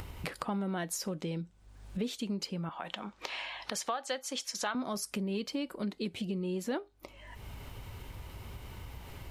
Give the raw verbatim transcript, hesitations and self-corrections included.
Kommen wir mal zu dem wichtigen Thema heute. Das Wort setzt sich zusammen aus Genetik und Epigenese.